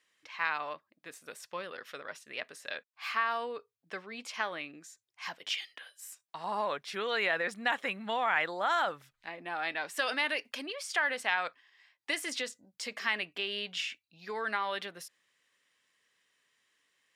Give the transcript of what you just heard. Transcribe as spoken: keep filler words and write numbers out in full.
how, this is a spoiler for the rest of the episode, how the retellings have agendas. Oh, Julia, there's nothing more I love. I know, I know. So, Amanda, can you start us out? This is just to kind of gauge your knowledge of the